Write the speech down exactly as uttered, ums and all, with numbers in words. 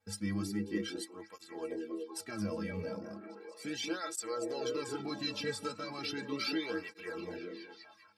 «Если его святейшество позволит», — сказала Юнелла. «Сейчас вас должна заботить чистота вашей души, а не преданность.